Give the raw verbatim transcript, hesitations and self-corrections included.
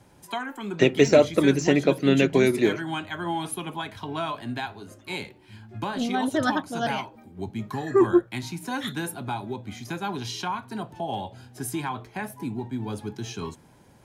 Tepesi attım dedi seni kapının önüne koyabiliyor. But she also talks about Whoopi Goldberg, and she says this about Whoopi. She says, I was shocked and appalled to see how testy Whoopi was with the shows.